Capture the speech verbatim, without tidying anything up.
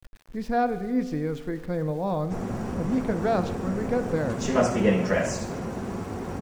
He's had it easy as we came along, and he can rest when we get there. She must be getting dressed.